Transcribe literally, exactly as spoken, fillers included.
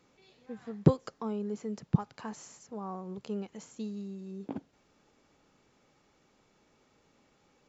with a book or you listen to podcasts while looking at the sea